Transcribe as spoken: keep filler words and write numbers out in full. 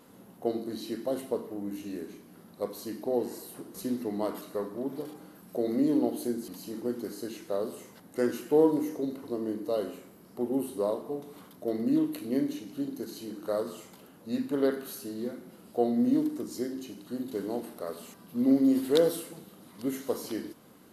como principais patologias a psicose sintomática aguda, com mil novecentos e cinquenta e seis casos, transtornos comportamentais por uso de álcool, com mil quinhentos e trinta e cinco casos, e epilepsia, com mil trezentos e trinta e nove casos. No universo dos pacientes